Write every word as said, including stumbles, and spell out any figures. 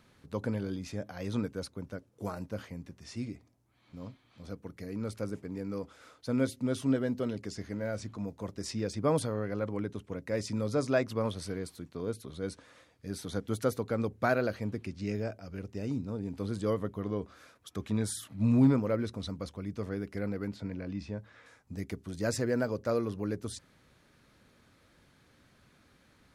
tocan en la Alicia, ahí es donde te das cuenta cuánta gente te sigue, ¿no? O sea, porque ahí no estás dependiendo, o sea, no es, no es un evento en el que se genera así como cortesías y vamos a regalar boletos por acá y si nos das likes vamos a hacer esto y todo esto. O sea, es, es, o sea, tú estás tocando para la gente que llega a verte ahí, ¿no? Y entonces yo recuerdo pues, toquines muy memorables con San Pascualito Rey, de que eran eventos en el Alicia, de que pues ya se habían agotado los boletos.